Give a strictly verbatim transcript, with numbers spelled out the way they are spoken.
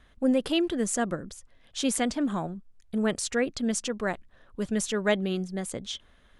When they came to the suburbs, she sent him home and went straight to Mister Brett with Mister Redmain's message.